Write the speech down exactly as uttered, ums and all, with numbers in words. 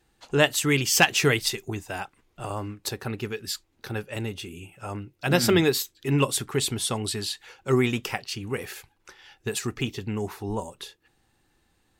let's really saturate it with that um, to kind of give it this kind of energy. Um, and that's mm. something that's in lots of Christmas songs is a really catchy riff that's repeated an awful lot.